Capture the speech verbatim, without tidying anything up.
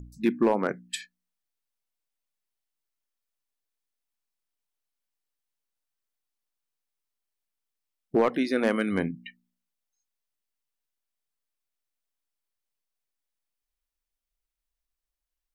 diplomat. What is an amendment?